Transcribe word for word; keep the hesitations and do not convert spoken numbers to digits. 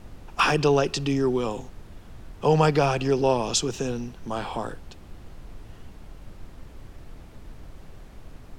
I delight to do your will. Oh my God, your law is within my heart.